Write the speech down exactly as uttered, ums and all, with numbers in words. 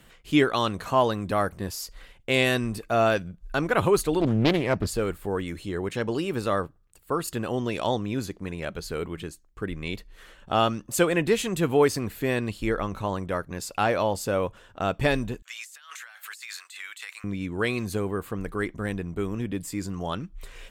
here on Calling Darkness, and uh, I'm going to host a little mini episode for you here, which I believe is our first and only all-music mini episode, which is pretty neat. Um, so in addition to voicing Finn here on Calling Darkness, I also uh, penned the soundtrack for Season two, taking the reins over from the great Brandon Boone, who did Season one.